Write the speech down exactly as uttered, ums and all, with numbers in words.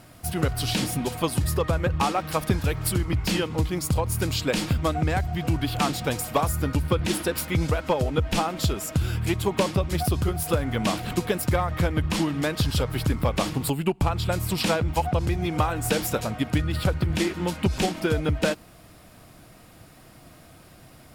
wie Rap zu schießen, doch versuchst dabei mit aller Kraft den Dreck zu imitieren und klingst trotzdem schlecht. Man merkt, wie du dich anstrengst, was denn? Du verlierst selbst gegen Rapper ohne Punches. Retro-Gott hat mich zur Künstlerin gemacht. Du kennst gar keine coolen Menschen, schöpf ich den Verdacht. Um so wie du Punchlines zu schreiben, braucht man minimalen Selbstwert. Dann gewinne ich halt im Leben und du Punkte in nem Bett.